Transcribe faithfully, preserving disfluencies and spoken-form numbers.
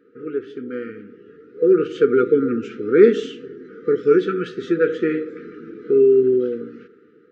Βούλευση με όλους τους εμπλεκόμενους φορείς, προχωρήσαμε στη σύνταξη του